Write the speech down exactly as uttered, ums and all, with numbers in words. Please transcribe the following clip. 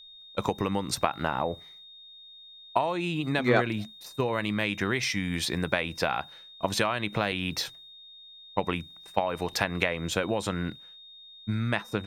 a couple of months back now, I never yeah. really saw any major issues in the beta. Obviously, I only played probably five or ten games, so it wasn't massive,